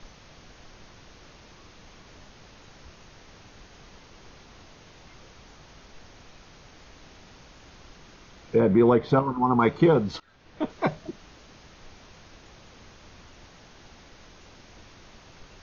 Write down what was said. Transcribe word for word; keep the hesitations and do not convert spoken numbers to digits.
Yeah, it'd be like selling one of my kids.